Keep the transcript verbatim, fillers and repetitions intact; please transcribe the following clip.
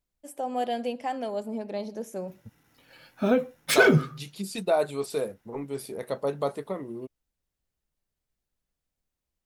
Estou morando em Canoas, no Rio Grande do Sul. Tá, de que cidade você é? Vamos ver se é capaz de bater com a minha.